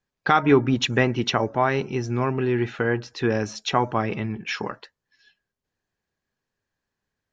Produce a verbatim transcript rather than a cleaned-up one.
Kabyo Beach Benti Chaupai is normally referred to as Chaupai in short.